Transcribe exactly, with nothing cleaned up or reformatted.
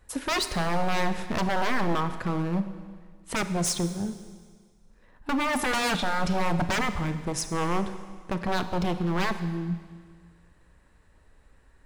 It's the first time I've ever known Moff Conan, said Mister Stuber. I've always imagined he had the better part of this world that cannot be taken away from him.